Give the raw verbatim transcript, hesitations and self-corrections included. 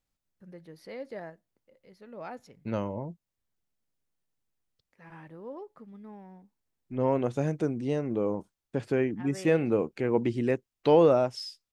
Donde yo sé, ya eso lo hacen. No, Claro, ¿cómo no? no, no estás entendiendo. Te estoy A ver, diciendo que vigilé todas.